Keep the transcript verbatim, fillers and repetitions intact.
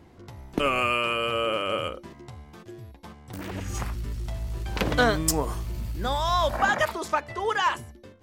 Uh. ¡No! ¡Paga tus facturas!